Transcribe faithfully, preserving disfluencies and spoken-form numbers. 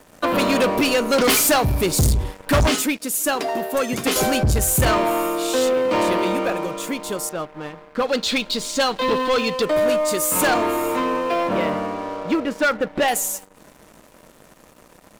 For you to be a little selfish. Go and treat yourself before you deplete yourself. Shit, Jimmy, you better go treat yourself, man. Go and treat yourself before you deplete yourself. Yeah, you deserve the best.